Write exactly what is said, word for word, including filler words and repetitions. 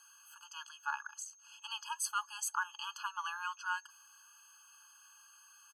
for the deadly virus. An intense focus on an anti-malarial drug